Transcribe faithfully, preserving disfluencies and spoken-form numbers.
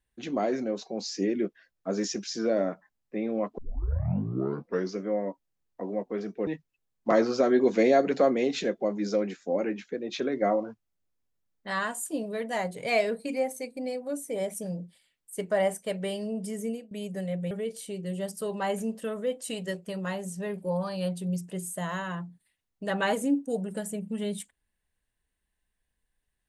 demais, né, os conselhos. Às vezes você precisa, tem uma coisa para resolver uma, alguma coisa importante, mas os amigos vêm e abrem tua mente, né, com a visão de fora, é diferente e legal, né? Ah, sim, verdade. É, eu queria ser que nem você, assim, você parece que é bem desinibido, né, bem introvertido. Eu já sou mais introvertida, tenho mais vergonha de me expressar, ainda mais em público, assim, com gente